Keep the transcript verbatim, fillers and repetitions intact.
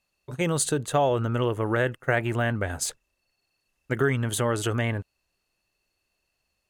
Volcano stood tall in the middle of a red, craggy landmass, the green of Zora's domain.